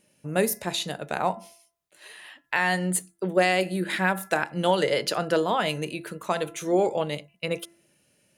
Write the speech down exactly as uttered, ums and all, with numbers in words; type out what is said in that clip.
most passionate about, and where you have that knowledge underlying that you can kind of draw on it in a